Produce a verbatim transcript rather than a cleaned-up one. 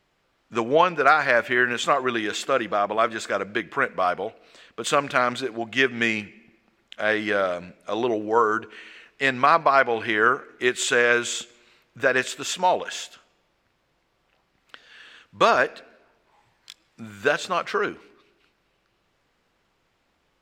The one that I have here, and it's not really a study Bible, I've just got a big print Bible, but sometimes it will give me a, um, a little word. In my Bible here, it says that it's the smallest. But that's not true.